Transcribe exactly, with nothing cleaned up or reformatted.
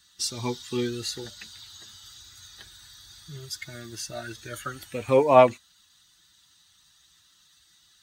So hopefully this will, you know, it's kind of the size difference, but ho uh,